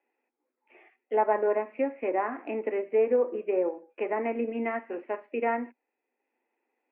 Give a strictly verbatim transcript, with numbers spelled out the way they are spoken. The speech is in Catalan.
La valoració serà entre zero i deu, quedant eliminats els aspirants